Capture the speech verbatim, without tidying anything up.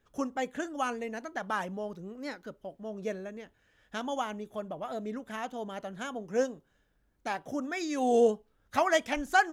คุณไปครึ่งวันเลยนะตั้งแต่บ่ายโมงถึงเนี่ยเกือบหกโมงเย็นแล้วเนี่ยฮะเมื่อวานมีคนบอกว่าเออมีลูกค้าโทรมาตอนห้าโมงครึ่งแต่คุณไม่อยู่เขาเลยแคนเซิล